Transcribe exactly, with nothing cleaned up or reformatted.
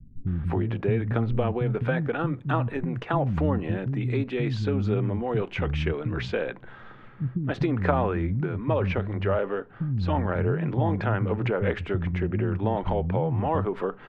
for you today that comes by way of the fact that I'm out in California at the A J Souza Memorial Truck Show in Merced. My esteemed colleague, the Muller trucking driver, songwriter, and longtime Overdrive Extra contributor, Long Haul Paul Marhofer,